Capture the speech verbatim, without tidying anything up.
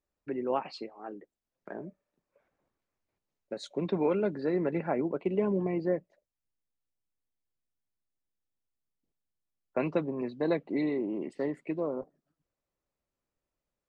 الوحش يا معلم، فاهم. بس كنت بقول لك زي ما ليها عيوب اكيد ليها مميزات. فانت بالنسبه لك ايه، شايف كده ولا؟